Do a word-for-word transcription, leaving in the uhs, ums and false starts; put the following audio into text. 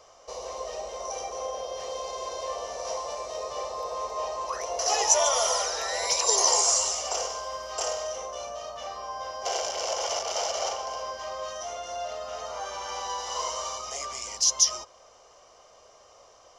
Maybe it's too